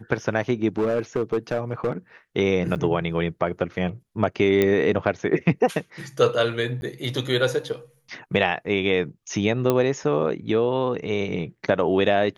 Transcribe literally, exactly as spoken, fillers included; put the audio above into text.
personaje que pudo haberse aprovechado mejor, eh, no tuvo ningún impacto al final, más que enojarse. Totalmente. ¿Y tú qué hubieras hecho? Mira, eh, siguiendo por eso, yo, eh, claro, hubiera hecho